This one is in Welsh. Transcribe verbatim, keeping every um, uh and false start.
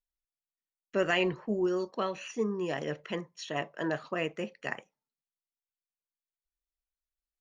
Byddai'n hwyl gweld lluniau o'r pentref yn y chwedegau.